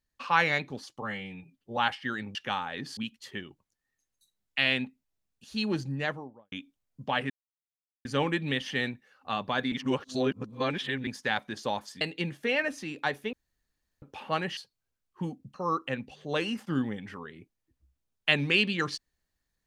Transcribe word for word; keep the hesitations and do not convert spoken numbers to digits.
high ankle sprain last year in guys week two. And he was never right by his, his own admission, uh, by the punishing staff this offseason. And in fantasy, I think punish who hurt and play through injury, and maybe you're